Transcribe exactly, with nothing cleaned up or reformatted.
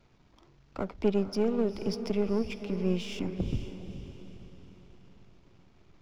как переделают из три ручки вещи